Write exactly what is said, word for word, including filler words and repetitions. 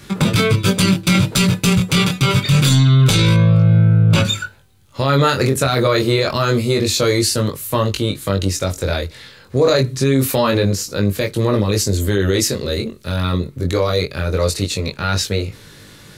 Hi, Matt the Guitar Guy here. I'm here to show you some funky, funky stuff today. What I do find, and in fact, one of my lessons very recently, um, the guy uh, that I was teaching asked me,